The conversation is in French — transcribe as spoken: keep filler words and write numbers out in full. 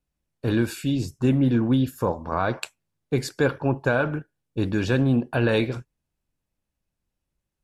est le fils d'Émile-Louis Faure-Brac, expert-comptable, et de Jeanine Allègre.